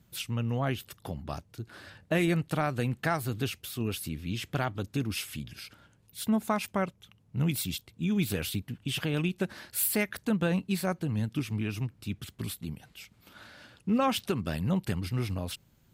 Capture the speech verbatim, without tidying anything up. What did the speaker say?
manuais de combate, a entrada em casa das pessoas civis para abater os filhos. Isso não faz parte, não existe. E o exército israelita segue também exatamente os mesmos tipos de procedimentos. Nós também não temos nos nossos